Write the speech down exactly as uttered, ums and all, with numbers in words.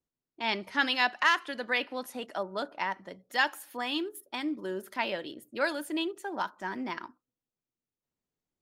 And coming up after the break, we'll take a look at the Ducks, Flames, and Blues, Coyotes. You're listening to Locked On Now.